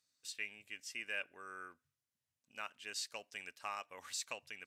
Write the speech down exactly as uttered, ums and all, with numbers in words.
string, you can see that we're not just sculpting the top, but we're sculpting the